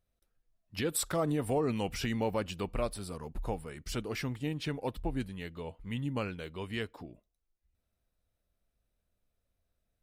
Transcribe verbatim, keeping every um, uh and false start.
Dziecka nie wolno przyjmować do pracy zarobkowej przed osiągnięciem odpowiedniego minimalnego wieku.